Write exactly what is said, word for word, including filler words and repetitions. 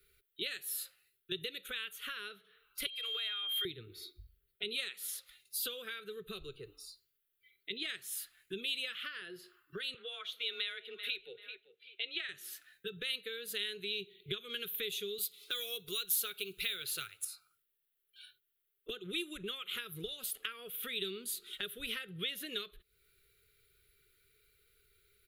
Yes, the Democrats have taken away our freedoms. And yes, so have the Republicans. And yes, the media has brainwashed the American people. And yes, the bankers and the government officials, they're all blood-sucking parasites. But we would not have lost our freedoms if we had risen up